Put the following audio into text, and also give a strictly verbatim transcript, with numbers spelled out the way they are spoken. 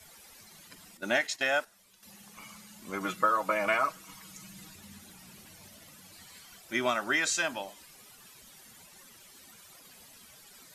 The next step, move his barrel band out. We want to reassemble